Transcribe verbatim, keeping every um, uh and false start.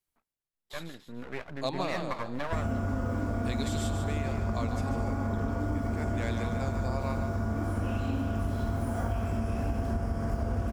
Sen bilirsin. Ama ne var? Pegasus susmayı artık diğerlerinden daha rahat.